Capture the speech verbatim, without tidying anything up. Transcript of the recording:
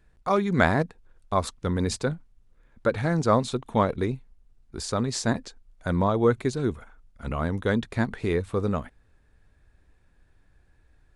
"Are you mad?" asked the minister. But Hans answered quietly, "The sun is set, and my work is over, and I am going to camp here for the night."